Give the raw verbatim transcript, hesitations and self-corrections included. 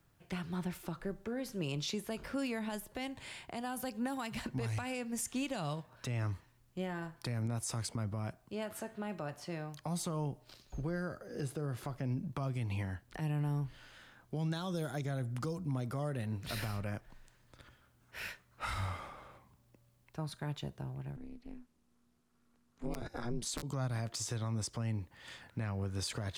that motherfucker bruised me. And she's like, who, your husband? And I was like, no, I got bit my, by a mosquito. Damn. Yeah. Damn, that sucks my butt. Yeah, it sucked my butt too. Also, where is there a fucking bug in here? I don't know. Well, now there, I got a goat in my garden about it. Don't scratch it though, whatever you do. Well, I'm so glad I have to sit on this plane now with the scratchy